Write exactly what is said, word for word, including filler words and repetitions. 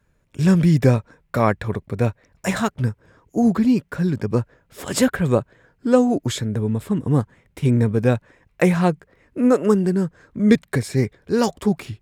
ꯂꯝꯕꯤꯗ ꯀꯥꯔ ꯊꯧꯔꯛꯄꯗ ꯑꯩꯍꯥꯛꯅ ꯎꯒꯅꯤ ꯈꯜꯂꯨꯗꯕ ꯐꯖꯈ꯭ꯔꯕ ꯂꯧꯎ-ꯎꯁꯟꯗꯕ ꯃꯐꯝ ꯑꯃ ꯊꯦꯡꯅꯕꯗ ꯑꯩꯍꯥꯛ ꯉꯛꯃꯟꯗꯅ ꯃꯤꯠꯀꯁꯦ ꯂꯥꯎꯊꯣꯛꯈꯤ ꯫